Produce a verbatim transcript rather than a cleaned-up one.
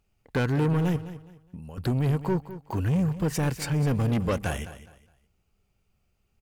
डाक्टरले मलाई मधुमेहको कुनै उपचार छैन भनी बताए।